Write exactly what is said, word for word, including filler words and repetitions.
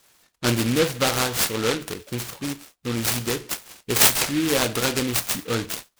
Un des neuf barrages sur l'Olt construits dans le Gidec est situé à Draganesti Olt.